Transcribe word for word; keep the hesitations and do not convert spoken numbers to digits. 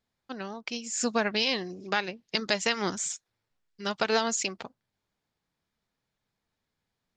Bueno, ok, súper bien. Vale, empecemos. No perdamos tiempo.